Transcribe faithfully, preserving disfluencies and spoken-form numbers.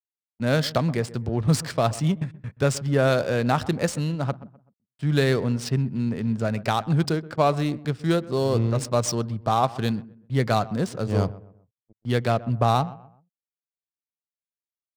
Ne, Stammgäste-Bonus quasi, dass wir, äh, nach dem Essen hat Süle uns hinten in seine Gartenhütte quasi geführt, so Mhm. das, was so die Bar für den Biergarten ist, also Ja. Biergarten-Bar.